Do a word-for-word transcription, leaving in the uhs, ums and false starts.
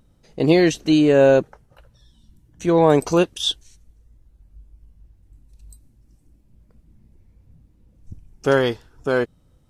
And here's the uh, fuel line clips. Very, very